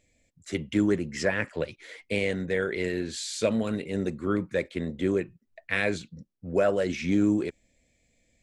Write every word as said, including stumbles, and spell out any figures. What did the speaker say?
to do it exactly. And there is someone in the group that can do it as well as you.